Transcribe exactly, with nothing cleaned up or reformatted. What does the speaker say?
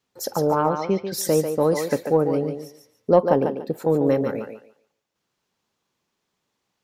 allows you to save voice recordings locally to phone memory.